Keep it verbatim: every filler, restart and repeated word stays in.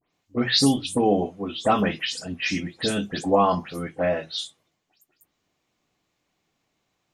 "Bristol's four was damaged and she returned to Guam for repairs".